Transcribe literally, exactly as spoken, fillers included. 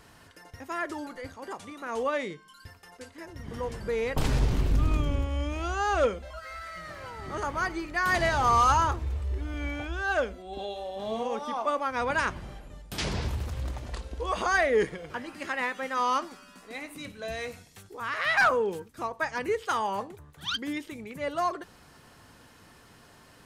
ไอ้ฟ้าดูไอ้เขาดับนี่มาเว้ยเป็นแท่งลงเบสเออเราสามารถยิงได้เลยเหรอเออโอ้คิปเปอร์มาไงวะน่ะโอ้ยอันนี้กี่คะแนนไปน้องอันนี้ให้สิบเลยว้าวของแปลกอันที่สองมีสิ่งนี้ในโลก